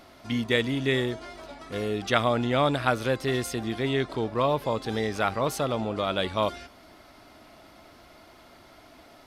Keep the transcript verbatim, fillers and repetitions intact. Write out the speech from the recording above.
بیدلیل جهانیان حضرت صدیقه کبری فاطمه زهرا سلام الله علیها